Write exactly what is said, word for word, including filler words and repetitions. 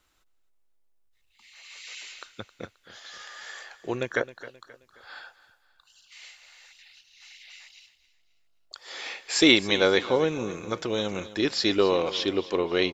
Una, ca- Sí, mira, de joven, no te voy a mentir, sí lo, sí lo probé y